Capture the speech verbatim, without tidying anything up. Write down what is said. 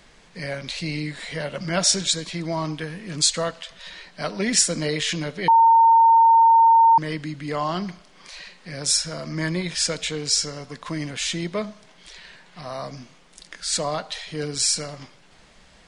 And he had a message that he wanted to instruct at least the nation of Israel, maybe beyond, as uh, many, such as uh, the Queen of Sheba, um, sought his uh,